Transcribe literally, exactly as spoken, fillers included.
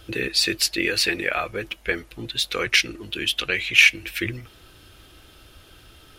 Am Ende setzte er seine Arbeit beim Bundesdeutschen und Österreichischen Film